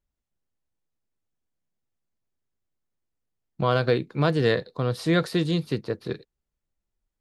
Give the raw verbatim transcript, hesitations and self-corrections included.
まあなんか、マジで、この数学生人生ってやつ、